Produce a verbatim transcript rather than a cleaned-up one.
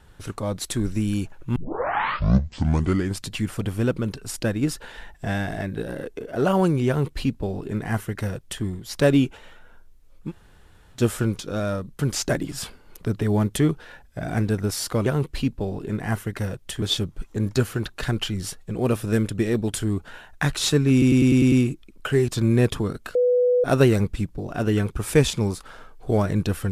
with regards to the Mandela Institute for Development Studies uh, and uh, allowing young people in Africa to study different uh, different studies that they want to uh, under the scholar young people in Africa to worship in different countries in order for them to be able to actually create a network, other young people, other young professionals who are in different